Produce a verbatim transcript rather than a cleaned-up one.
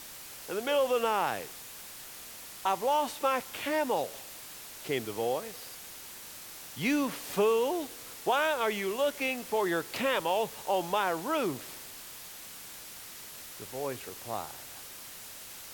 In the middle of the night, I've lost my camel, came the voice. You fool, why are you looking for your camel on my roof? The voice replied,